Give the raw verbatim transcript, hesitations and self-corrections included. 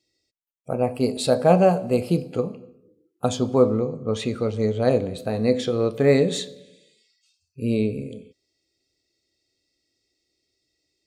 para que sacara de Egipto a su pueblo, los hijos de Israel. Está en Éxodo tres y